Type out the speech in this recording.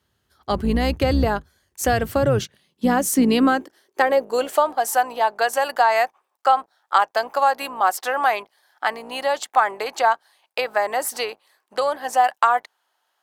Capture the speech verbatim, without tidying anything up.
अभिनय केल्ल्या सरफरोश ह्या सिनेमांत ताणें गुल्फम हसन ह्या गझल गायक कम आतंकवादी मास्टरमाइंड आनी नीरज पांडेच्या ए वेनसडे दोन हजार आठ